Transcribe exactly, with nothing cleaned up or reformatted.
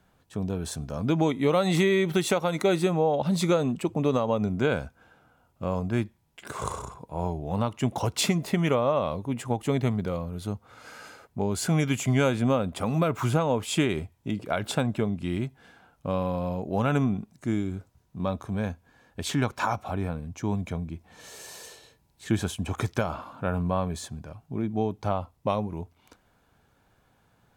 정답이었습니다. 근데 뭐 열한 시부터 시작하니까 이제 뭐 한 시간 조금 더 남았는데, 어, 근데, 어, 워낙 좀 거친 팀이라 그 걱정이 됩니다. 그래서 뭐 승리도 중요하지만 정말 부상 없이 이 알찬 경기, 어, 원하는 그 만큼의 실력 다 발휘하는 좋은 경기 치르셨으면 좋겠다라는 마음이 있습니다. 우리 뭐 다 마음으로